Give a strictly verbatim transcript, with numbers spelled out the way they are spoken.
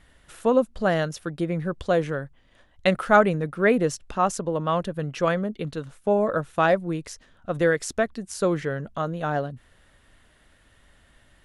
full of plans for giving her pleasure, and crowding the greatest possible amount of enjoyment into the four or five weeks of their expected sojourn on the island.